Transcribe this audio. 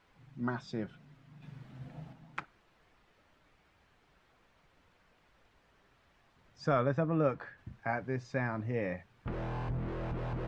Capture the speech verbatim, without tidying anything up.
massive. So let's have a look at this sound here.